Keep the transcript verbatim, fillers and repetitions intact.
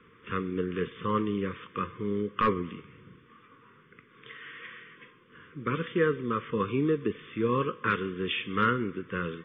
تم لسانی یفقهوا قولی. برخی از مفاهیم بسیار ارزشمند در